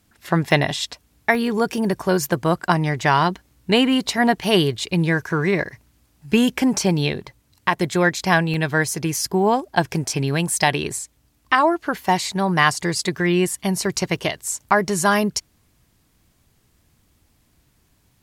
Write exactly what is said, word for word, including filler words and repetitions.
from finished. Are you looking to close the book on your job? Maybe turn a page in your career? Be continued at the Georgetown University School of Continuing Studies. Our professional master's degrees and certificates are designed to